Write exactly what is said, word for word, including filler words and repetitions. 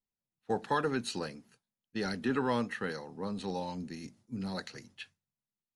For part of its length, the Iditarod Trail runs along the Unalakleet.